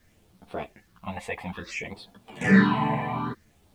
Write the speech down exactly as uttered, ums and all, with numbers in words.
fret on the six and fifth strings.